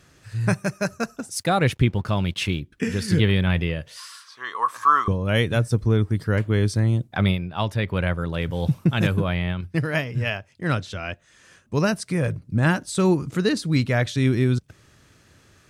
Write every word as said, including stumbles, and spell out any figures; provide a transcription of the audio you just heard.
Scottish people call me cheap, just to give you an idea. Or frugal, right? That's the politically correct way of saying it. I mean, I'll take whatever label. I know who I am. Right, yeah. You're not shy. Well, that's good, Matt. So for this week, actually, it was